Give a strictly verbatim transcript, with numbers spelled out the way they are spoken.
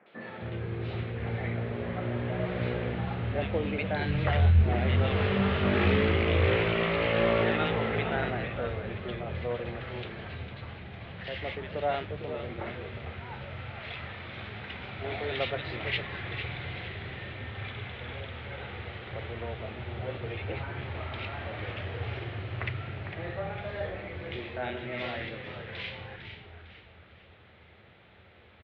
Yan po yung bintana niya. Uh, ito. Yan lang po bintana. Ito. Ito yung mga flooring na po. Kahit mapinturahan po ito. Yan po yung labas dito. Pagbulokan. Bintana niya mga ito.